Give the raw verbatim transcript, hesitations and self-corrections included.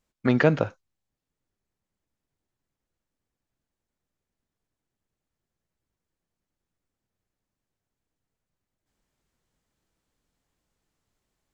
Me encanta.